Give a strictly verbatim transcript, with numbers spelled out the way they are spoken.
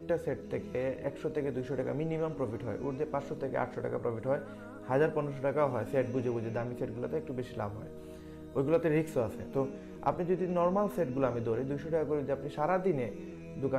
একটা সেট থেকে একশো থেকে দুইশো টাকা মিনিমাম প্রফিট হয়, ঊর্ধ্বে পাঁচশো থেকে আটশো টাকা প্রফিট হয়, হাজার পনেরোশো টাকাও হয়। সেট বুঝে বুঝে দামি সেটগুলোতে একটু বেশি লাভ হয়, ওইগুলোতে রিস্কও আছে। তো আপনি যদি নর্মাল সেটগুলো আমি ধরি দুইশো টাকা করে, যদি আপনি সারাদিনে